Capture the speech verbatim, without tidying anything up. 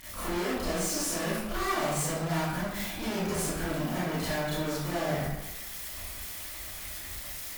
Queer does to serve pie, said Malcolm, in a disapproving undertone to his brother.